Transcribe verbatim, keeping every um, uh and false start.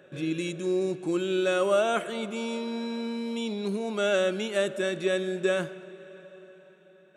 جلدوا كل واحد منهما مئة جلدة